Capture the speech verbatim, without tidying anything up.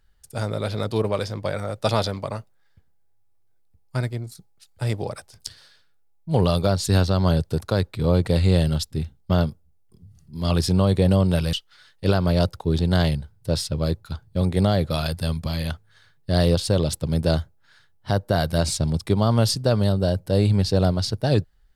vähän tällaisena turvallisempana ja tasaisempana, ainakin lähivuodet. Mulla on kans ihan sama juttu, että kaikki on oikein hienosti. Mä, mä olisin oikein onnellinen, jos elämä jatkuisi näin tässä vaikka jonkin aikaa eteenpäin ja, ja ei ole sellaista, mitä hätää tässä. Mutta kyllä mä oon myös sitä mieltä, että ihmiselämässä täytyy